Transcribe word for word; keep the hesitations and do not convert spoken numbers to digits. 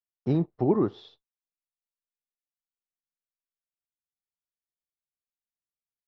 Impuros?